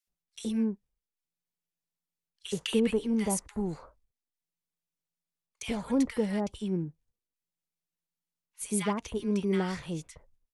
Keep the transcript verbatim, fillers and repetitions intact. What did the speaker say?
Ihm, ich gebe ihm das Buch. Der Hund gehört ihm. Sie sagte ihm die Nachricht.